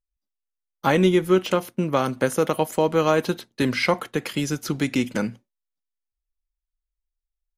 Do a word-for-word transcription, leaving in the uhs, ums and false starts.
Einige Wirtschaften waren besser darauf vorbereitet, dem Schock der Krise zu begegnen.